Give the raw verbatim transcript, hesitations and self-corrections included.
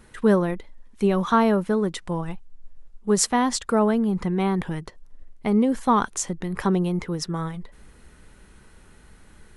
Willard, the Ohio village boy, was fast growing into manhood, and new thoughts had been coming into his mind.